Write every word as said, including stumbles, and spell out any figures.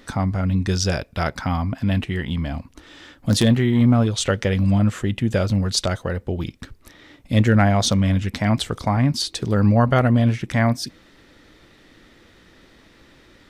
compounding gazette dot com and enter your email. Once you enter your email, you'll start getting one free two thousand word stock write-up a week. Andrew and I also manage accounts for clients. To learn more about our managed accounts,